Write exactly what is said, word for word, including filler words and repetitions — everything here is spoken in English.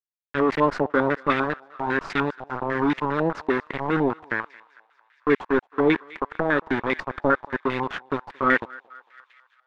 I was also gratified by the sight of the Norwegian landscape in miniature, which with great propriety makes a part of the Danish Queen's garden.